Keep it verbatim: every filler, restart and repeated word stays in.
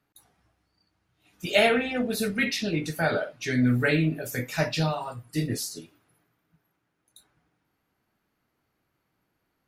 The area was originally developed during the reign of the Qajar dynasty.